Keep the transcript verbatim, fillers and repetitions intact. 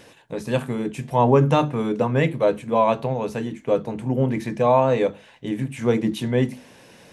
Euh, c'est-à-dire que tu te prends un one-tap euh, d'un mec, bah, tu dois attendre, ça y est, tu dois attendre tout le round, et cetera. Et, euh, et vu que tu joues avec des teammates